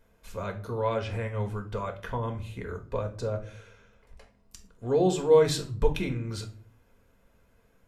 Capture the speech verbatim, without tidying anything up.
uh, garage hangover dot com here, but uh, Rolls-Royce bookings